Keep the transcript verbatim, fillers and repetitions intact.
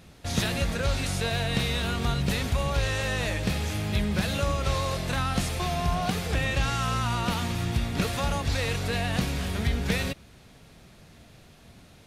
Già dietro di sé il maltempo e in bello lo trasformerà. Lo farò per te.